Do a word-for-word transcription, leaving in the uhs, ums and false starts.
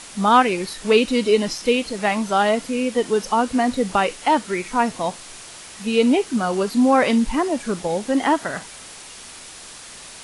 Marius waited in a state of anxiety that was augmented by every trifle. The enigma was more impenetrable than ever.